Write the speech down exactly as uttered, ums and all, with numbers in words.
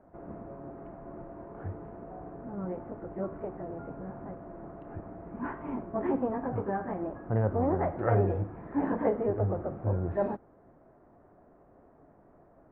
なのでちょっと気をつけてあげてください。すいません、お大事になさってくださいね。ありがとうございます。ごめんなさい、ふたりで会話されているところちょっと邪魔